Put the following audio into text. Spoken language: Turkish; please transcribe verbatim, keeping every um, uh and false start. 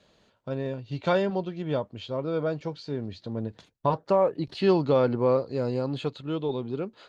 Hani hikaye modu gibi yapmışlardı ve ben çok sevmiştim. Hani hatta iki yıl galiba, yani yanlış hatırlıyor da olabilirim.